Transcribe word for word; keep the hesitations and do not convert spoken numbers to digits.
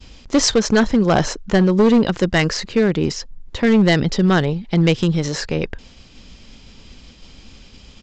This was nothing less than the looting of the bank's securities, turning them into money, and making his escape.